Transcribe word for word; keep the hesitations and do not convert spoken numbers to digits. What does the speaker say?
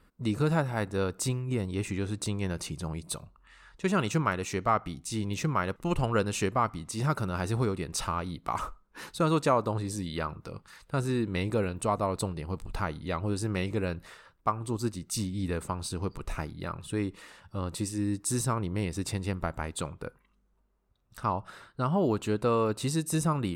理科太太的经验也许就是经验的其中一种，就像你去买的学霸笔记，你去买的不同人的学霸笔记，它可能还是会有点差异吧。虽然说教的东西是一样的，但是每一个人抓到的重点会不太一样，或者是每一个人帮助自己记忆的方式会不太一样，所以呃，其实諮商里面也是千千百百种的。好，然后我觉得其实諮商理